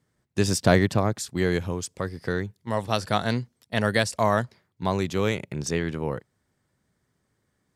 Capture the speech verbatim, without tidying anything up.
This is Tiger Talks. We are your hosts, Parker Curry, Marvel Cotton, and our guests are Molly Joy and Xavier Dvorak.